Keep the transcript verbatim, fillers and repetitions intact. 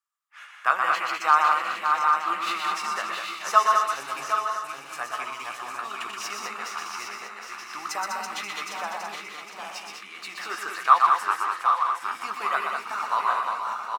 当然是这家温室中心的小小餐厅，餐厅里提供各种鲜美的海鲜、独家秘制的意大利面以及别具特色的招牌菜，一定会让人大饱口。